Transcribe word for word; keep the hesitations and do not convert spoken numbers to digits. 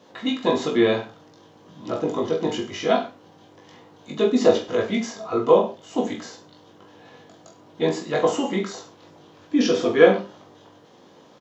kliknąć sobie na tym konkretnym przypisie i dopisać prefiks albo sufiks. Więc jako sufiks piszę sobie